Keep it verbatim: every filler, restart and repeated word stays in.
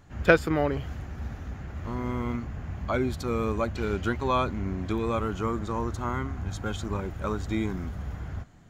Testimony. Um, I used to like to drink a lot and do a lot of drugs all the time, especially like L S D and